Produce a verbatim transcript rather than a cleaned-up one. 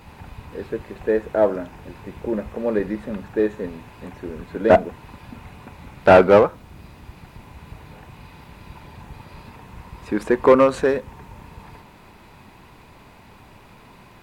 eso que ustedes hablan, el ticuna, ¿cómo le dicen ustedes en, en, su, en su lengua? Tagawa. Si usted conoce